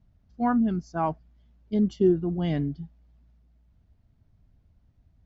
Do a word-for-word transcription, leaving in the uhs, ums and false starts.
Transform himself into the wind.